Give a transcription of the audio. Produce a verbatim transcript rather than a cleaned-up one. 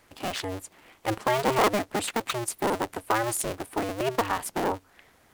medications and plan to have your prescriptions filled at the pharmacy before you leave the hospital.